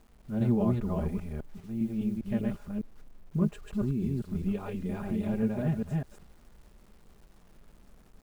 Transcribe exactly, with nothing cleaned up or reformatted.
Then he walked away, leaving Kenneth much pleased with the idea he had advanced.